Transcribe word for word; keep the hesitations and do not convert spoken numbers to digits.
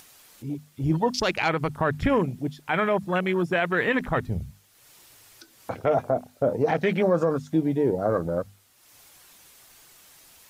he, he looks like out of a cartoon, which I don't know if Lemmy was ever in a cartoon. Yeah, I think he was on a Scooby-Doo. I don't know.